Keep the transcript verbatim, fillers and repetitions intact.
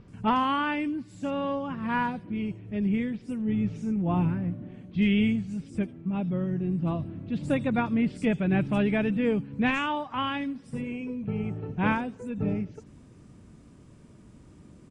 I'm so happy, and here's the reason why. Jesus took my burdens all. Just think about me skipping. That's all you got to do. Now I'm singing as the days